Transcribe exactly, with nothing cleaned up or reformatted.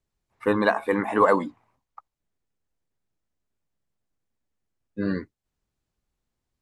فيلم، لا فيلم حلو قوي. امم